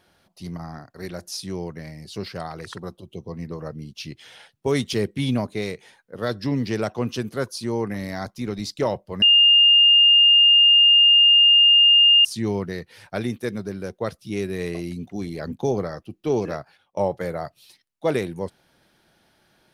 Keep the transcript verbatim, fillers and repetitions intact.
ottima relazione sociale, soprattutto con i loro amici. Poi c'è Pino che raggiunge la concentrazione a tiro di schioppo all'interno del quartiere in cui ancora tuttora opera. Qual è il vostro